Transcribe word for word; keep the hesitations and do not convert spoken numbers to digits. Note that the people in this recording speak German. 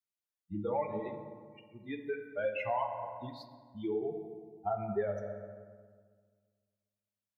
Delaunay studierte bei Jean-Baptiste Biot an der